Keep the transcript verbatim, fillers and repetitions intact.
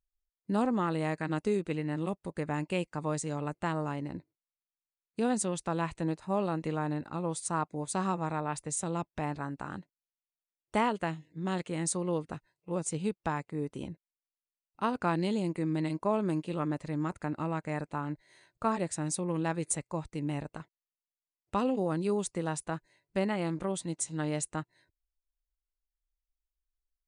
Normaaliaikana tyypillinen loppukevään keikka voisi olla tällainen. Joensuusta lähtenyt hollantilainen alus saapuu sahavaralastissa Lappeenrantaan. Täältä, Mälkien sululta, luotsi hyppää kyytiin. Alkaa neljänkymmenenkolmen kilometrin matkan alakertaan, kahdeksan sulun lävitse kohti merta. Paluu on Juustilasta, Venäjän Brusnitsinojesta,